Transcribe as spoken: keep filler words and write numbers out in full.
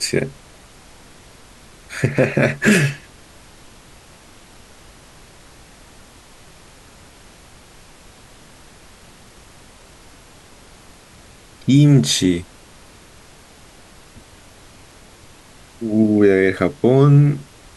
Sí. Kimchi. Uy, a ver, Japón.